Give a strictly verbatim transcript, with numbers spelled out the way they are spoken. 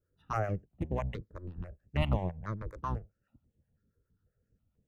ชายที่แปลว่าเด็กคนนี้เนี่ยแน่นอนนะครับมันก็ต้อง